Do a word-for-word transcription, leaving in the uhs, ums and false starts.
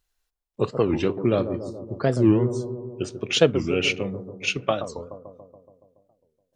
odpowiedział kulawiec, ukazując, bez potrzeby zresztą, trzy palce.